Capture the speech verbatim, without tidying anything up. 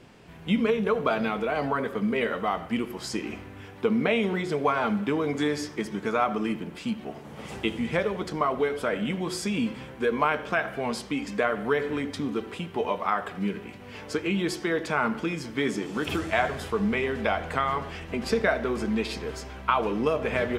You may know by now that I am running for mayor of our beautiful city. The main reason why I'm doing this is because I believe in people. If you head over to my website, you will see that my platform speaks directly to the people of our community. So in your spare time, please visit richard adams for mayor dot com and check out those initiatives. I would love to have your